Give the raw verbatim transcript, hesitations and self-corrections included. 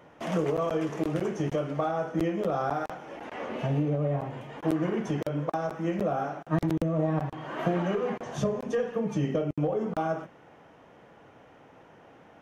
Chủ ơi, phụ nữ chỉ cần ba tiếng là anh yêu em. Phụ nữ chỉ cần ba tiếng là anh yêu em. Phụ nữ sống chết cũng chỉ cần mỗi ba